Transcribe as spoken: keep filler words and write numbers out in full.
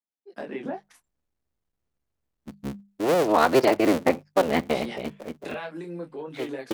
अरे वाह! वो वहाँ भी जाके रिलैक्स होना है। ट्रैवलिंग में कौन रिलैक्स